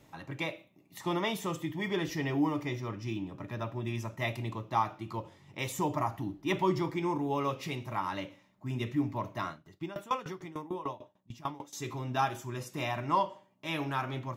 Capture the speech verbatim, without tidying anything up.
Perché secondo me insostituibile ce n'è uno che è Jorginho, perché dal punto di vista tecnico, tattico è sopra tutti, e poi gioca in un ruolo centrale, quindi è più importante. Spinazzola gioca in un ruolo, diciamo, secondario sull'esterno, è un'arma importante